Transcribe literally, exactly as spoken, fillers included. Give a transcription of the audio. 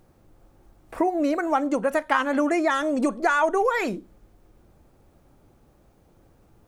พรุ่งนี้มันวันหยุดราชการนะรู้ได้ยังหยุดยาวด้วย